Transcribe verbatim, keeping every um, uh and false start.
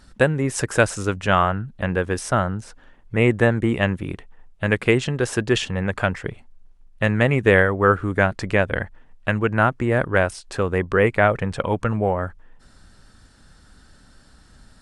Then these successes of John and of his sons made them be envied, and occasioned a sedition in the country. And many there were who got together, and would not be at rest till they brake out into open war,